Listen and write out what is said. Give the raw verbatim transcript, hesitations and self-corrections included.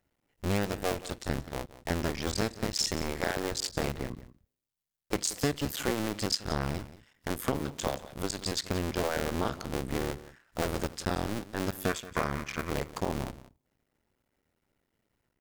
near the Volta Temple and the Giuseppe Sinigalia Stadium. It's thirty-three meters high, and from the top, visitors can enjoy a remarkable view over the town and the first branch of Lake Como.